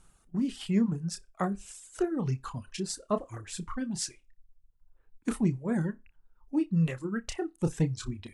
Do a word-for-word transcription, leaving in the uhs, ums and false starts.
We humans are thoroughly conscious of our supremacy. If we weren't, we'd never attempt the things we do.